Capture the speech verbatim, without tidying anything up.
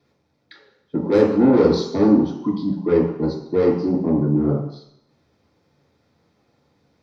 The grating was found, the squeaky crate was grating on the nerves.